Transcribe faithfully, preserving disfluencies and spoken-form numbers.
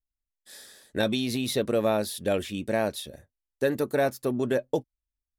Nabízí se pro vás další práce. Tentokrát to bude op...